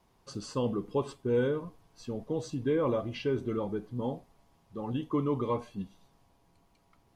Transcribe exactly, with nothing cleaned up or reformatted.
semblent prospères si on considère la richesse de leurs vêtements dans l'iconographie.